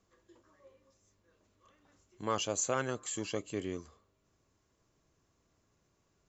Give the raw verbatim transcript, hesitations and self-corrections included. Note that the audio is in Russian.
маша саня ксюша кирилл